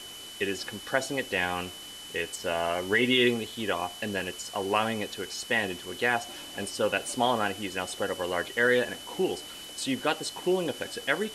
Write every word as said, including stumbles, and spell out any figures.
it is compressing it down, it's uh, radiating the heat off, and then it's allowing it to expand into a gas, and so that small amount of heat is now spread over a large area and it cools. So you've got this cooling effect. So every